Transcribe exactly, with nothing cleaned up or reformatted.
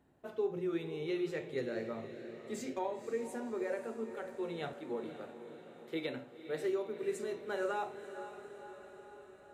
तो भरी हुई नहीं है, ये भी चेक किया जाएगा। किसी ऑपरेशन वगैरह का कोई कट तो नहीं है आपकी बॉडी पर, ठीक है ना। वैसे यूपी पुलिस में इतना ज़्यादा